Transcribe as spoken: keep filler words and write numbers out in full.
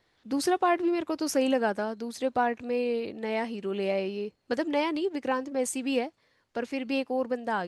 दूसरा पार्ट भी मेरे को तो सही लगा था। दूसरे पार्ट में नया हीरो ले आए ये, मतलब नया नहीं, विक्रांत मैसी भी है पर फिर भी एक और बंदा आ